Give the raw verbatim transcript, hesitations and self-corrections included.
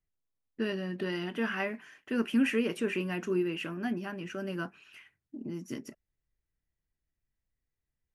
对对对，这还是这个平时也确实应该注意卫生。那你像你说那个，嗯，这这